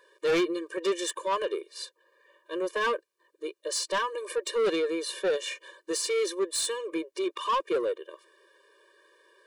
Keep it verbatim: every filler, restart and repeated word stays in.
They're eaten in prodigious quantities, and without the astounding fertility of these fish, the seas would soon be depopulated of them.